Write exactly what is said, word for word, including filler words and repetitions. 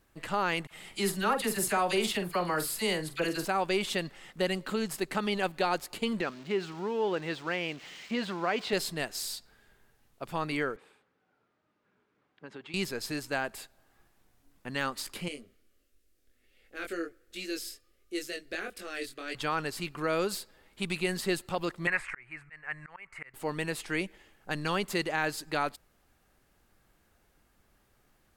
Kind is not just a salvation from our sins, but is a salvation that includes the coming of God's kingdom, his rule and his reign, his righteousness upon the earth. And so Jesus is that announced king. After Jesus is then baptized by John as he grows, he begins his public ministry. He's been anointed for ministry, anointed as God's